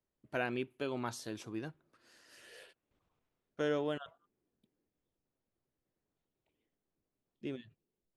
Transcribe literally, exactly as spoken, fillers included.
Para mí pegó más el subida. Pero bueno, dime.